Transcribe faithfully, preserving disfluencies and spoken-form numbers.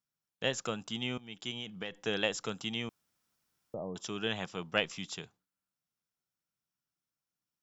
Let's continue making it better. Let's continue. Our children have a bright future.